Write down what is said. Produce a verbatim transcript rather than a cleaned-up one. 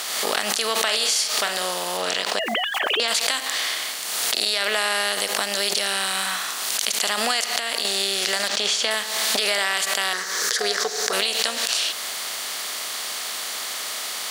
Antiguo país, cuando recuerda Alaska, y habla de cuando ella estará muerta y la noticia llegará hasta su viejo pueblito.